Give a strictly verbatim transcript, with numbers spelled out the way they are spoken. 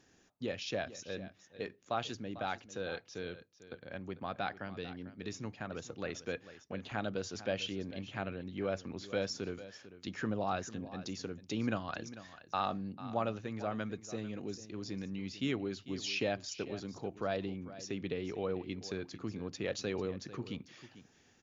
Yeah, chefs, yeah, and chefs. It flashes it me flashes back, me to, back to, to, and with my background being in medicinal cannabis at least, but when cannabis, especially in, in Canada and the U S, when it was first sort of decriminalized and, and de sort of demonized, um, one of the things I remembered seeing, and it was it was in the news here, was was chefs that was incorporating C B D oil into to cooking, or T H C oil into cooking.